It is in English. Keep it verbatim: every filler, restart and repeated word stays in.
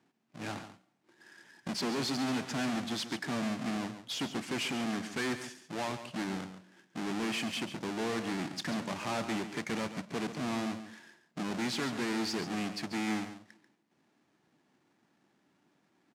Yeah. And so this is not a time to just become, you know, superficial in your faith walk, your, your relationship with the Lord. You, it's kind of a hobby. You pick it up, you put it down. You know, these are days that need to be